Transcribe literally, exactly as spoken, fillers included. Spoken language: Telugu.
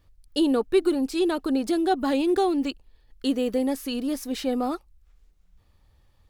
ఈ నొప్పి గురించి నాకు నిజంగా భయంగా ఉంది. ఇదేదైనా సీరియస్ విషయమా?